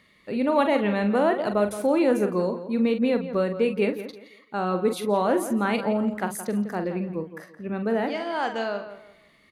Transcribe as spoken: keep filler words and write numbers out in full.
You know what I remembered? About four years ago, you made me a birthday gift, uh, which was my own custom coloring book. Remember that? Yeah, the